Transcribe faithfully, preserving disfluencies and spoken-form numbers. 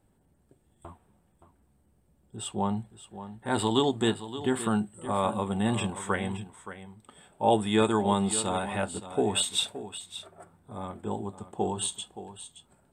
This one has a little bit different uh, of an engine frame. All the other ones uh, had the posts, uh, built with the posts.